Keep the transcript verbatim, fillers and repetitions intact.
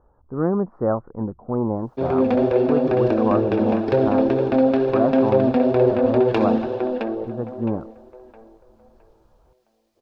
The room itself, in the Queen Anne style, was wood carved in that time. Brass arms and black is a gem.